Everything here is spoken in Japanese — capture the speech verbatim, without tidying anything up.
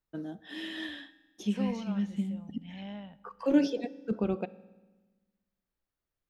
うな気がそうしません？なんですよね。心開くところが